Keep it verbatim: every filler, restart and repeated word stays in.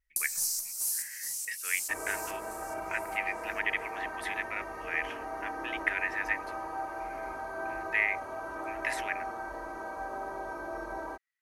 Bueno, estoy intentando adquirir la mayor información posible para poder aplicar ese ascenso. ¿Cómo te, cómo te suena?